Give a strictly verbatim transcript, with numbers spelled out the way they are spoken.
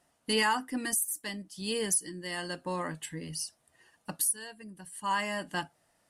The alchemists spent years in their laboratories, observing the fire that